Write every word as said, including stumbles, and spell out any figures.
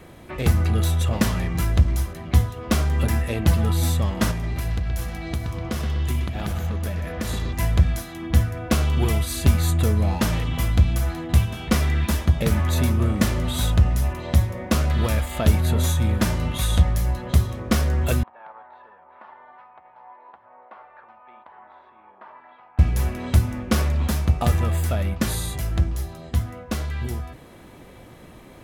Endless time, an endless sign, the alphabet will cease to rhyme. Empty rooms where fate assumes a narrative can be consumed. Other fates will